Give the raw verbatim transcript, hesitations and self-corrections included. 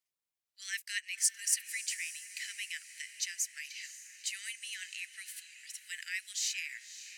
Well, I've got an exclusive free training coming up that just might help. Join me on April fourth when I will share